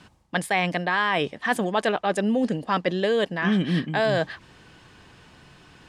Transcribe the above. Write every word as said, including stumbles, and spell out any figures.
มันแซงกันได้ถ้าสมมติว่าจะเราจะมุ่งถึงความเป็นเลิศนะเออ